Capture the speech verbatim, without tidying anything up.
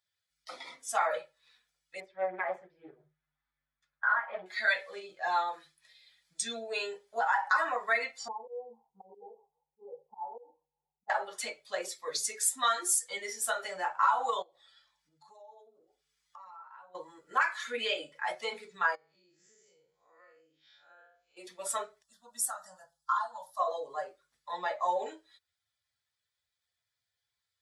Sorry, it's very nice of you. I am currently um, doing, well, I, I'm already planning my next challenge that will take place for six months. And this is something that I will go, uh, I will not create. I think it might be, it will, some, it will be something that I will follow like on my own.